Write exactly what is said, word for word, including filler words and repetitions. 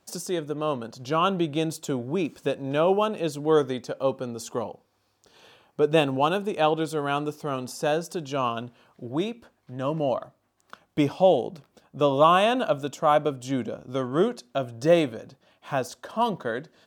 ecstasy of the moment, John begins to weep that no one is worthy to open the scroll. But then one of the elders around the throne says to John, "Weep no more. Behold, the Lion of the tribe of Judah, the Root of David, has conquered